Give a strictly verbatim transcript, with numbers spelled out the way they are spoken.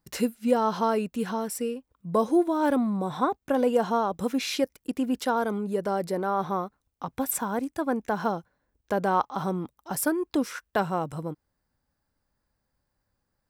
पृथिव्याः इतिहासे बहुवारं महाप्रलयः अभविष्यत् इति विचारं यदा जनाः अपसारितवन्तः तदा अहम् असन्तुष्टः अभवम्।